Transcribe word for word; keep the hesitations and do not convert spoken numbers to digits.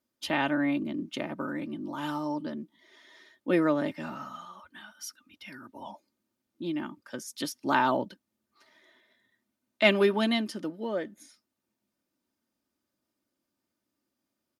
chattering and jabbering and loud. And we were like, oh no, this is going to be terrible, you know, because just loud. And we went into the woods.